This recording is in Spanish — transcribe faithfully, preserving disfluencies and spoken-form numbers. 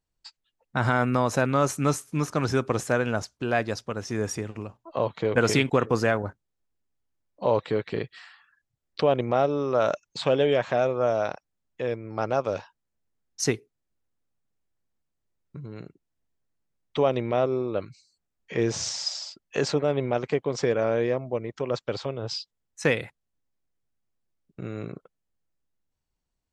Ajá, no, o sea, no es, no es, no es conocido por estar en las playas, por así decirlo, Ok, ok, pero sí en cuerpos de agua. ok, ok. ¿Tu animal ah, suele viajar ah, en manada? Sí, Mm, ¿Tu animal am, es, es un animal que considerarían bonito las personas? sí, Mm,